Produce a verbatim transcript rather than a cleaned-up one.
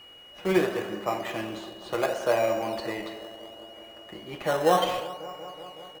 through the different functions. So let's say I wanted the eco wash.